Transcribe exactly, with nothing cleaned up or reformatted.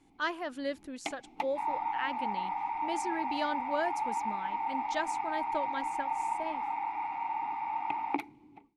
I have lived through such awful agony. Misery beyond words was mine, and just when I thought myself safe.